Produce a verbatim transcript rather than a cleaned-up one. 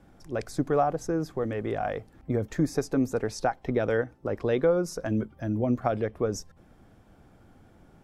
like superlattices, where maybe I you have two systems that are stacked together like Legos, and and one project was